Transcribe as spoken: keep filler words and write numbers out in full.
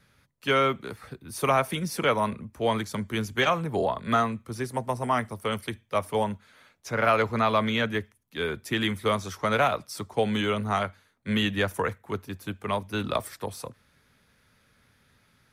Så det här finns ju redan på en liksom principiell nivå, men precis som att massa marknadsföring flyttar från traditionella medier till influencers generellt, så kommer ju den här media for equity typen av dealar förstås att